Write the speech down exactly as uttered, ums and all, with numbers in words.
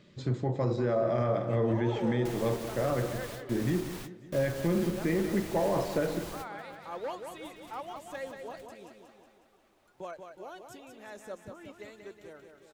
você for fazer a, a, o investimento lá pro cara que sugerir, é quanto tempo e qual acesso. I won't see, I won't say what team, but one team has some pretty dang good characters.